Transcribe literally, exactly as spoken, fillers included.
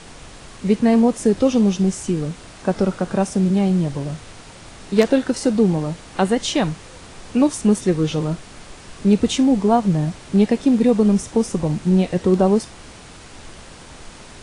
Ведь на эмоции тоже нужны силы, которых как раз у меня и не было. Я только все думала, а зачем? Ну, в смысле выжила. Не почему главное, не каким гребаным способом мне это удалось.